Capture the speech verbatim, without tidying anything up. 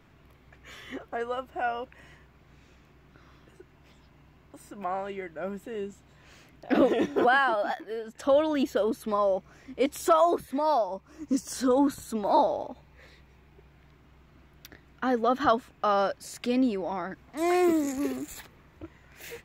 I love how small your nose is. Oh, wow, it's totally so small. It's so small. It's so small. I love how uh, skinny you are.